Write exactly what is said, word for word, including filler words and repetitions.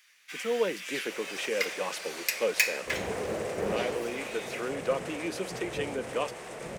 It's always difficult to share the gospel with close family. But I believe that through Doctor Yusuf's teaching that gospel...